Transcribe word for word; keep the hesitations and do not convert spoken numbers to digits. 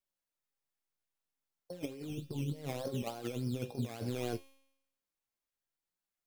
नहीं तुमने यार बाद में को बाद में